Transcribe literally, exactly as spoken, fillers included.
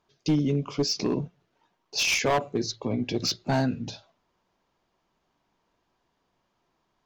tea in crystal. The shop is going to expand.